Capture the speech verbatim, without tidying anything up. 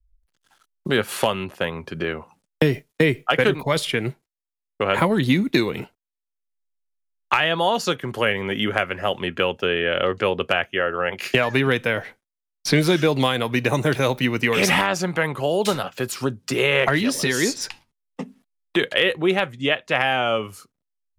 It'll be a fun thing to do. Hey, hey, I better question. Go ahead. How are you doing? I am also complaining that you haven't helped me build a uh, or build a backyard rink. Yeah, I'll be right there. As soon as I build mine, I'll be down there to help you with yours. It hasn't been cold enough. It's ridiculous. Are you serious? Dude, it, we have yet to have